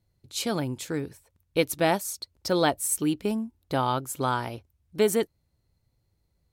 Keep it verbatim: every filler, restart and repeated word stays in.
Chilling truth. It's best to let sleeping dogs lie. Visit